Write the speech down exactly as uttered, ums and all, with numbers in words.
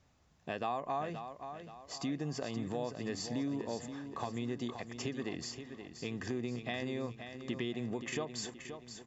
At R I, students are involved in a slew of community activities, including annual debating workshops,